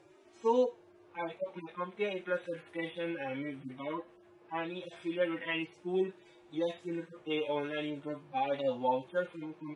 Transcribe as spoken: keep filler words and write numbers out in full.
So I hope my company plus certification and without any affiliate with any school. Yes, you need to pay online, you can buy the voucher from